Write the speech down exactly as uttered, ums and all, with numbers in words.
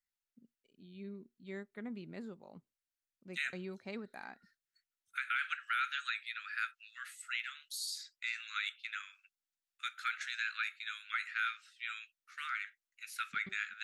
you you're gonna be miserable. Like, yeah. Are you okay with that? I, I would rather, like, you know, have more freedoms in, like, you know, a country that, like, you know, might have, you know, crime and stuff like that.